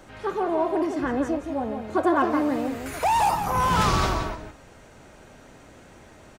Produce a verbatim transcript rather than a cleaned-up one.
ถ้าเขารู้ว่าคุณทัชชาไม่ใช่คนเขาจะรับได้ไหม